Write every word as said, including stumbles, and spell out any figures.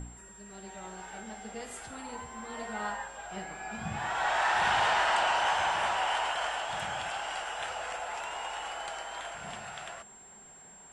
the Mardi Gras and have the best twentieth Mardi Gras ever.